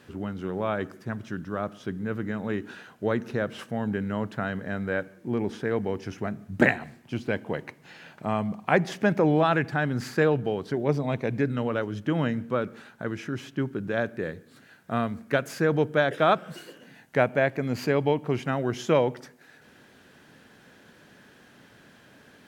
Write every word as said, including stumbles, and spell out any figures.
winds are like. Temperature dropped significantly. Whitecaps formed in no time, and that little sailboat just went bam, just that quick. Um, I'd spent a lot of time in sailboats. It wasn't like I didn't know what I was doing, but I was sure stupid that day. Um, got the sailboat back up, got back in the sailboat because now we're soaked.